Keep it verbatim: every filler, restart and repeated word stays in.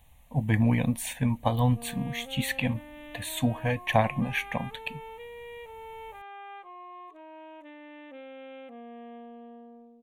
obejmując swym palącym uściskiem te suche, czarne szczątki.